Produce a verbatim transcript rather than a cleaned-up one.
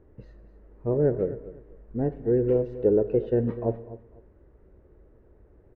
However, math reveals the location of